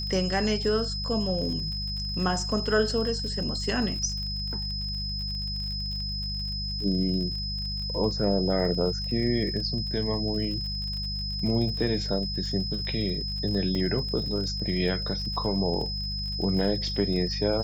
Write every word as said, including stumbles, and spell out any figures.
tengan ellos como más control sobre sus emociones. Y, o sea, la verdad es que es un tema muy, muy interesante. Siento que en el libro pues lo describía casi como una experiencia